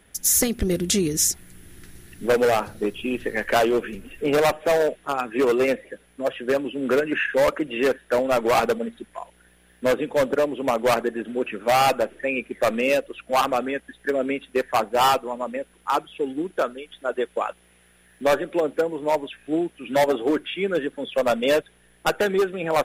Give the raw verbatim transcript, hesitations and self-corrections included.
cem primeiros dias? Vamos lá, Letícia, Cacá e ouvintes. Em relação à violência, nós tivemos um grande choque de gestão na Guarda Municipal. Nós encontramos uma guarda desmotivada, sem equipamentos, com armamento extremamente defasado, um armamento absolutamente inadequado. Nós implantamos novos fluxos, novas rotinas de funcionamento, até mesmo em relação